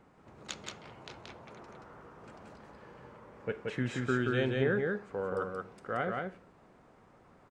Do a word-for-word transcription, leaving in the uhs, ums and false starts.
Put two, two screws, screws in, in here for our drive. drive.